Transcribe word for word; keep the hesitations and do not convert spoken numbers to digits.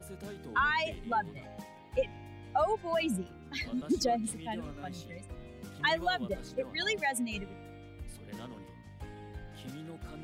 I loved it. It oh Boise, which is kind of a funny phrase. I loved it. It really resonated with me.